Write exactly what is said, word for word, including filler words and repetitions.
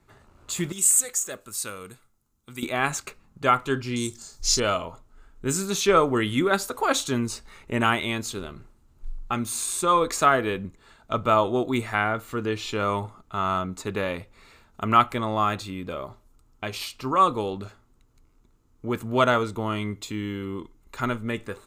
to the sixth episode of the Ask Doctor G show. This is the show where you ask the questions and I answer them. I'm so excited about what we have for this show um, today. I'm not going to lie to you, though. I struggled with what I was going to kind of make the